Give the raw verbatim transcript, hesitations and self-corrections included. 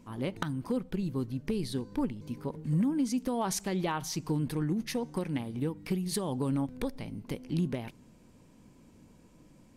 ancor privo di peso politico, non esitò a scagliarsi contro Lucio Cornelio Crisogono, potente liberale.